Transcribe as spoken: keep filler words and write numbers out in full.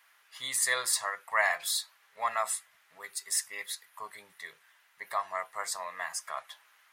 He sells her crabs, one of which escapes cooking to become her personal mascot.